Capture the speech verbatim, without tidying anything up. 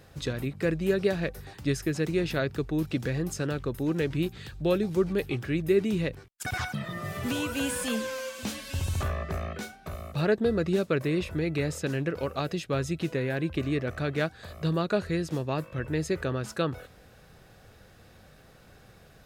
जारी कर दिया गया है, जिसके जरिए शाहिद कपूर की बहन सना कपूर ने भी बॉलीवुड में एंट्री दे दी है। बीबीसी भारत में मध्य प्रदेश में गैस सिलेंडर और आतिशबाजी की तैयारी के लिए रखा गया धमाका खेज मवाद फटने से कम अज कम